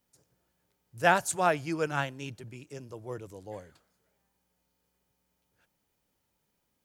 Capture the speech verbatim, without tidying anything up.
That's why you and I need to be in the word of the Lord.